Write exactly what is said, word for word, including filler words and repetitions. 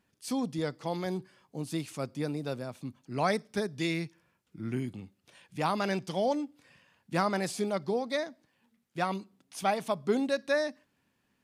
zu dir kommen und sich vor dir niederwerfen. Leute, die lügen. Wir haben einen Thron, wir haben eine Synagoge, wir haben zwei Verbündete,